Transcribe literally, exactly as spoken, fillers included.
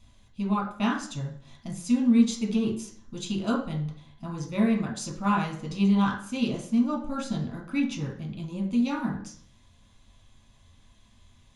He walked faster, and soon reached the gates, which he opened, and was very much surprised that he did not see a single person or creature in any of the yards.